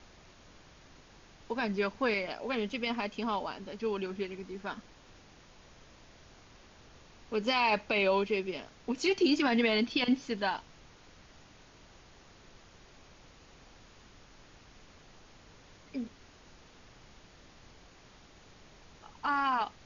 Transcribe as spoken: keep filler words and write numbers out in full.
我感觉会，我感觉这边还挺好玩的，就我留学这个地方。我在北欧这边，我其实挺喜欢这边的天气的。嗯啊，